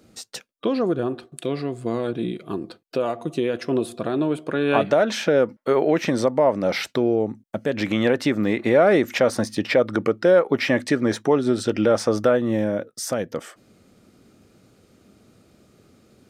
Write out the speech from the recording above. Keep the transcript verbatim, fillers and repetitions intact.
Тоже вариант, тоже вариант. Так, окей, а что у нас вторая новость про эй ай? А дальше очень забавно, что, опять же, генеративный эй ай, в частности, чат джи пи ти, очень активно используется для создания сайтов.